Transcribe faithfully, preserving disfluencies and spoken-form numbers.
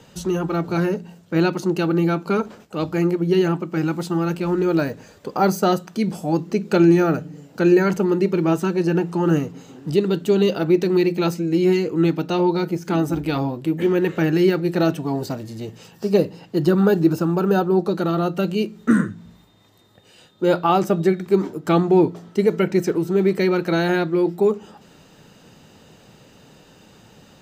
प्रश्न यहाँ पर आपका है, पहला प्रश्न क्या बनेगा आपका, तो आप कहेंगे भैया यहाँ पर पहला प्रश्न हमारा क्या होने वाला है, तो अर्थशास्त्र की भौतिक कल्याण कल्याण संबंधी परिभाषा के जनक कौन है। जिन बच्चों ने अभी तक मेरी क्लास ली है उन्हें पता होगा कि इसका आंसर क्या होगा, क्योंकि मैंने पहले ही आपकी करा चुका हूँ सारी चीज़ें, ठीक है। जब मैं दिसंबर में आप लोगों का करा रहा था कि ऑल सब्जेक्ट के कॉम्बो, ठीक है, प्रैक्टिस सेट, उसमें भी कई बार कराया है आप लोगों को।